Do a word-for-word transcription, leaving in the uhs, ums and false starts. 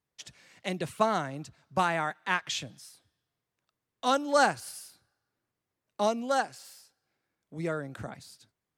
and defined by our actions. Unless, unless we are in Christ.